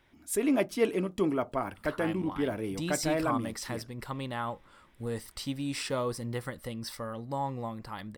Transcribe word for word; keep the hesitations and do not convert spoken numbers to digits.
Selling achiel eno tongla par katanduru pirareyo D C Comics has been coming out with T V shows and different things for a long, long time.